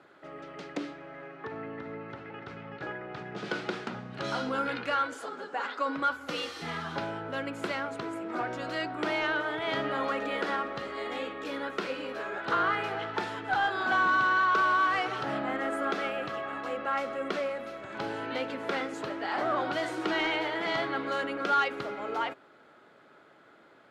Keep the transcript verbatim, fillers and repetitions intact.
I'm wearing guns on the back of my feet now, learning sounds, racing hard to the ground, and I'm waking up with an ache and a fever. I'm alive, and as I'm making my way by the river, making friends with that homeless man, and I'm learning life from a life.